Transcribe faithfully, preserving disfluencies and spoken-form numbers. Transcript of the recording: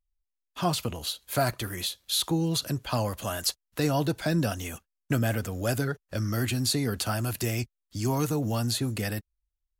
Hospitals, factories, schools, and power plants, they all depend on you. No matter the weather, emergency, or time of day, you're the ones who get it